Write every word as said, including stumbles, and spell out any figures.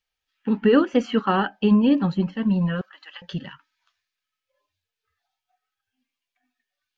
Pompeo Cesura est né dans une famille noble de l'Aquila.